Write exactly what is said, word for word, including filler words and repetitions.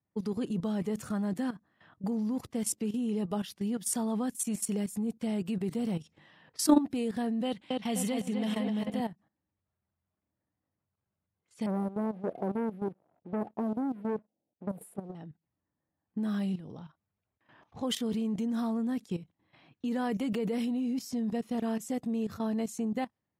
olduğu ibadətxanada qulluq təsbihi ilə başlayıb salavat silsiləsini təqib edərək, son Peyğəmbər Həzrəti Məhəmmədə sallallahu aleyhi və aleyhi və sələm nail ola. Xoş o rindin halına ki, iradə qədəhini hüsn və fərasət meyxanəsində